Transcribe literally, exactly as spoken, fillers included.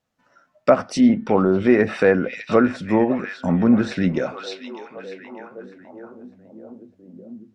Parti pour le VfL Wolfsburg en Bundesliga.